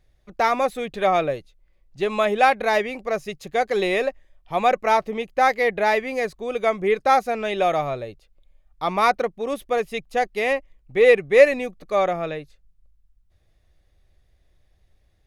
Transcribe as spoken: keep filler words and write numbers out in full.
आब तामस उठि रहल अछि जे महिला ड्राइविंग प्रशिक्षकक लेल हमर प्राथमिकताकेँ ड्राइविंग स्कूल गम्भीरतासँ नहि लऽ रहल अछि आ मात्र पुरुष प्रशिक्षककेँ बेर बेर नियुक्त कऽ रहल अछि।